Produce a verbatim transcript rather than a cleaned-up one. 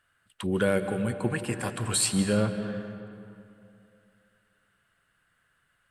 Dura, ¿cómo es, cómo es que está torcida?